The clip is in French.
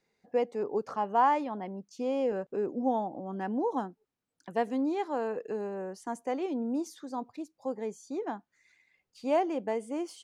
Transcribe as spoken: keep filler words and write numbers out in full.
Ça peut être au travail, en amitié euh, euh, ou en, en amour, va venir euh, euh, s'installer une mise sous emprise progressive qui, elle, est basée